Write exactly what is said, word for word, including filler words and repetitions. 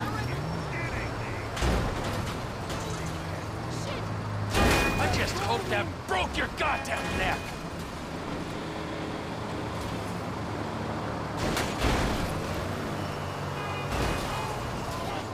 I just hope that broke your goddamn neck!